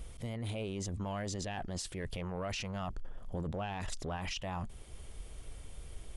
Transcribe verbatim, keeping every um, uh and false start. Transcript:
Thin haze of Mars's atmosphere came rushing up, while the blast lashed out.